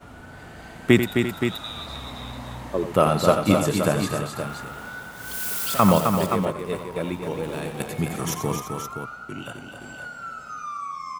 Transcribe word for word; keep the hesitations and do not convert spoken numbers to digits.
Pit, pit, pit. Autaansa itsestänsä. Samoin tekevät ehkä likoeläimet mikroskoopilla.